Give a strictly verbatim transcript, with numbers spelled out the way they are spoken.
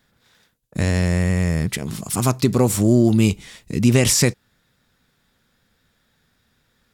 eh, cioè, ha fatto i profumi, diverse